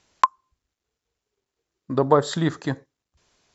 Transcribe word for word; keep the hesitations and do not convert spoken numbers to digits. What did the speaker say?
добавь сливки